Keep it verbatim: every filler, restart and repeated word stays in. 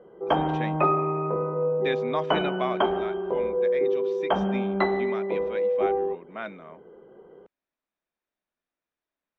change. There's nothing about you, like from the age of sixteen, you might be a thirty-five year old man now.